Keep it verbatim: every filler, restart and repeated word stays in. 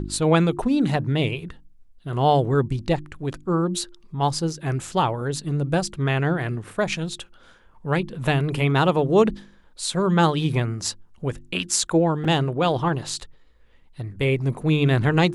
So when the queen had made, and all were bedecked with herbs, mosses, and flowers in the best manner and freshest, right then came out of a wood Sir Maleagans, with eight score men well harnessed, and bade the queen and her knights